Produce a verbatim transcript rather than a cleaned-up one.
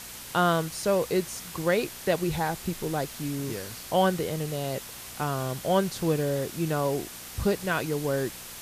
Um, so it's great that we have people like you yes. on the internet, um, on Twitter, you know, putting out your work,